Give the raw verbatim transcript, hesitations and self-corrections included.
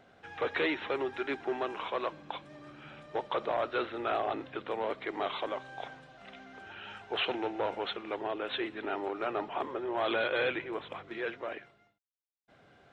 فكيف ندرك من خلق وقد عجزنا عن إدراك ما خلق؟ وصلى الله وسلم على سيدنا مولانا محمد وعلى آله وصحبه أجمعين.